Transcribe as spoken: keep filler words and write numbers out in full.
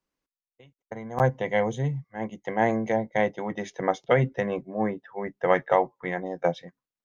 Tehti erinevaid tegevusi, mängiti mänge, käidi uudistamas toite ning muid huvitavaid kaupu jne.